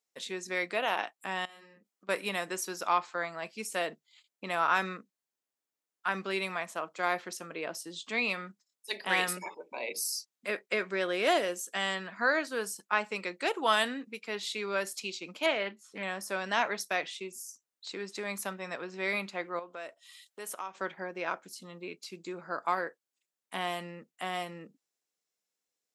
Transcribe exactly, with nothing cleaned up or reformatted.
she was very good at. And, but, you know, this was offering, like you said, you know, I'm, I'm bleeding myself dry for somebody else's dream. It's a great sacrifice. It it really is. And hers was, I think, a good one because she was teaching kids, you know, so in that respect, she's, she was doing something that was very integral, but this offered her the opportunity to do her art and, and